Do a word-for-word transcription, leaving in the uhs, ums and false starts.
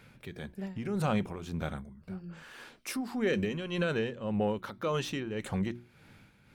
된 네. 이런 상황이 벌어진다는 겁니다. 음. 추후에 내년이나 내, 어, 뭐 가까운 시일 내에 경기